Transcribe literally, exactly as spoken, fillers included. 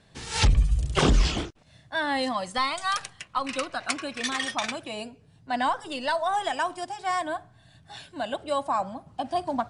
Ai, hồi sáng á, ông chủ tịch ông kêu chị Mai vô phòng nói chuyện, mà nói cái gì lâu ơi là lâu chưa thấy ra nữa. Mà lúc vô phòng á, em thấy khuôn mặt